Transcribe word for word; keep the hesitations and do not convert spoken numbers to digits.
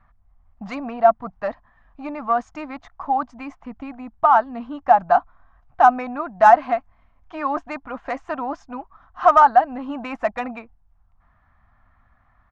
ਜੇ ਮੇਰਾ ਪੁੱਤਰ ਯੂਨੀਵਰਸਿਟੀ ਵਿੱਚ ਖੋਜ ਦੀ ਸਥਿਤੀ ਦੀ ਭਾਲ ਨਹੀਂ ਕਰਦਾ ਤਾਂ ਮੈਨੂੰ ਡਰ ਹੈ ਕਿ ਉਸ ਦੇ ਪ੍ਰੋਫੈਸਰ ਉਸ ਨੂੰ ਹਵਾਲਾ ਨਹੀਂ ਦੇ ਸਕਣਗੇ।